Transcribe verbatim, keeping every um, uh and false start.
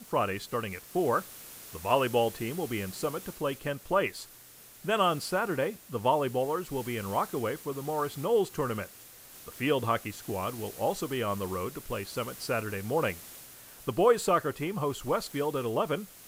Friday starting at four. The volleyball team will be in Summit to play Kent Place. Then on Saturday, the volleyballers will be in Rockaway for the Morris Knowles tournament. The field hockey squad will also be on the road to play Summit Saturday morning. The boys soccer team hosts Westfield at eleven.